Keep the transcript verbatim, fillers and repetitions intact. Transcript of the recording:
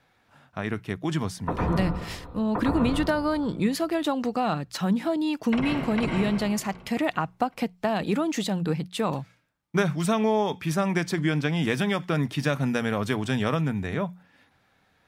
이렇게 꼬집었습니다. 네. 어, 그리고 민주당은 윤석열 정부가 전현희 국민권익위원장의 사퇴를 압박했다 이런 주장도 했죠. 네. 우상호 비상대책위원장이 예정이 없던 기자간담회를 어제 오전 열었는데요.